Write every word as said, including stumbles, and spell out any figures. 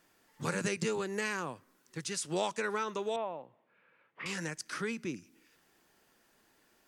What are they doing now? They're just walking around the wall. Man, that's creepy.